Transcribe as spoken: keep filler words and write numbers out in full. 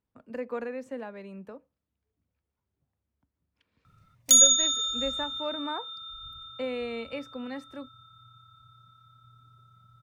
recorrer ese laberinto. Entonces, de esa forma, eh, es como una estructura